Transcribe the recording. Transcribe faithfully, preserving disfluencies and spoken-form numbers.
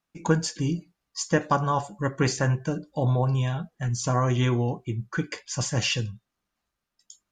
Consequently, Stepanov represented Omonia and Sarajevo in quick succession.